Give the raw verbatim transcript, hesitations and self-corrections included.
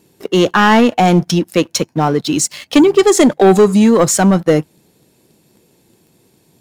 A I and deepfake technologies. Can you give us an overview of some of the